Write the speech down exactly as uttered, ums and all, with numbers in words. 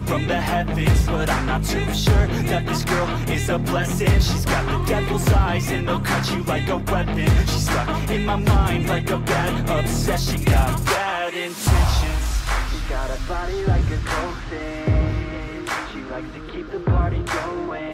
from the heavens, but I'm not too sure that this girl is a blessing. She's got the devil's eyes and they'll cut you like a weapon. She's stuck in my mind like a bad obsession. Got bad intentions. She's got a body like a cold thing. She likes to keep the party going.